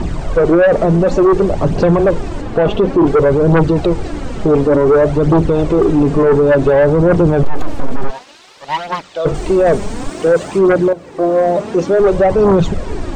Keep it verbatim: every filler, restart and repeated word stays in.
परिवार अंदर से भी तुम अच्छा मतलब पॉजिटिव फील करोगे, एनर्जेटिक फील करोगे। आप जब भी कहीं पे निकलोगे या जाओगे बहुत एनर्जेटिक फील करोगे। टफ की है, टफ की मतलब इसमें लग जाते हैं